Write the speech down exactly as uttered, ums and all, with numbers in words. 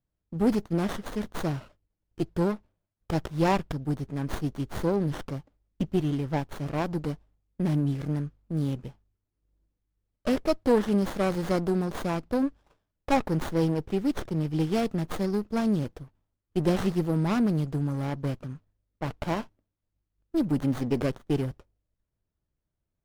будет в наших сердцах, и то, как ярко будет нам светить солнышко и переливаться радуга на мирном небе. Эко тоже не сразу задумался о том, как он своими привычками влияет на целую планету, и даже его мама не думала об этом. Пока не будем забегать вперед.